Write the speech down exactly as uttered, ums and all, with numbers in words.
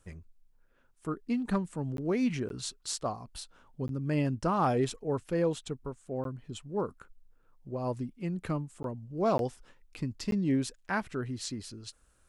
For income from wages stops when the man dies or fails to perform his work, while the income from wealth continues after he ceases.